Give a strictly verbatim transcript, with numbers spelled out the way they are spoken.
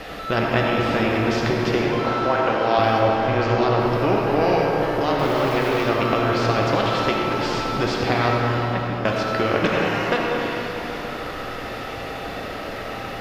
that menu thing. This could take quite a while. There's a lot of oh, oh, a lot of annoying enemies on the other side. So I'll just take this this path. I think that's good.